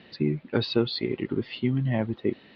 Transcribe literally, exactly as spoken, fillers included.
associated with human habitation.